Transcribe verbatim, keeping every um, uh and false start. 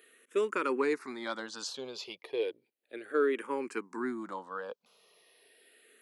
Phil got away from the others as soon as he could, and hurried home to brood over it.